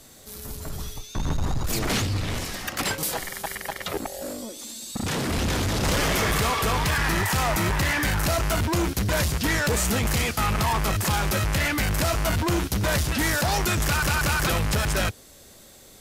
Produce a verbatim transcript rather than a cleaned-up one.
Slinking on an autopilot. Damn it, cut the blue back here. Hold it, don't touch that.